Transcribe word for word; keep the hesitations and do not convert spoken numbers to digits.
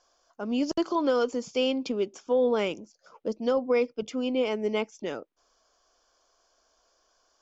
A musical note is sustained to its full length, with no break between it and the next note.